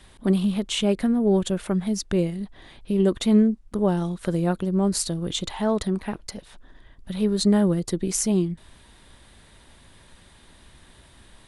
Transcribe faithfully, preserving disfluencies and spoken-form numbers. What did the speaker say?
When he had shaken the water from his beard, he looked in the well for the ugly monster which had held him captive, but he was nowhere to be seen.